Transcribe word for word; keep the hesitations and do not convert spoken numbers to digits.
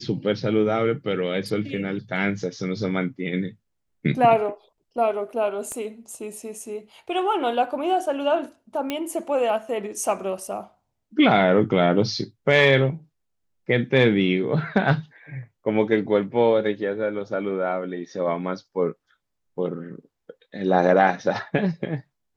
súper saludable, pero eso al Sí. final cansa, eso no se mantiene. Claro, claro, claro, sí, sí, sí, sí. Pero bueno, la comida saludable también se puede hacer sabrosa. Claro, claro, sí, pero, ¿qué te digo? Como que el cuerpo rechaza lo saludable y se va más por, por la grasa.